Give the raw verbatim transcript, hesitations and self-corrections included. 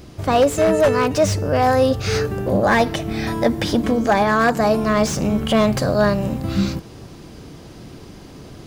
Faces, and I just really like the people they are. They're nice and gentle and